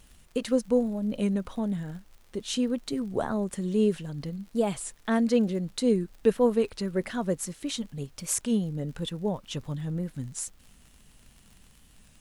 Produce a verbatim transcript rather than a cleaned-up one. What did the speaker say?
It was borne in upon her that she would do well to leave London, yes, and England too, before Victor recovered sufficiently to scheme and put a watch upon her movements.